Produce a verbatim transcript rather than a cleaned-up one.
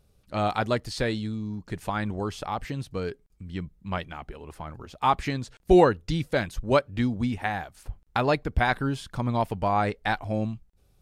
Uh, I'd like to say you could find worse options, but you might not be able to find worse options. For defense, what do we have? I like the Packers coming off a bye at home.